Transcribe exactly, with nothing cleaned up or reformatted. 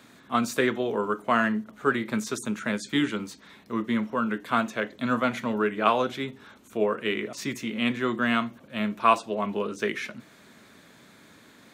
unstable or requiring pretty consistent transfusions, it would be important to contact interventional radiology for a C T angiogram and possible embolization.